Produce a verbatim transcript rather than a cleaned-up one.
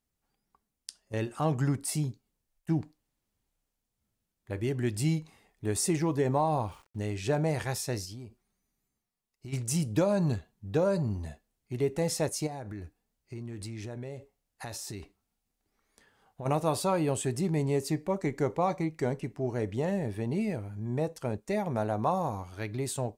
Elle engloutit tout. La Bible dit « Le séjour des morts n'est jamais rassasié ». Il dit « Donne, donne ». Il est insatiable et ne dit jamais « assez ». On entend ça et on se dit « Mais n'y a-t-il pas quelque part quelqu'un qui pourrait bien venir mettre un terme à la mort, régler son